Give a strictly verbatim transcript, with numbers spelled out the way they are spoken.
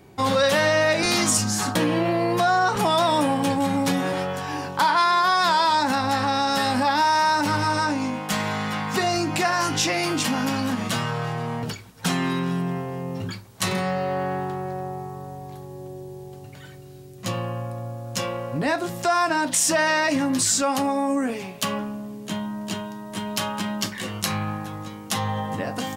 Change my life. Never thought I'd say I'm sorry.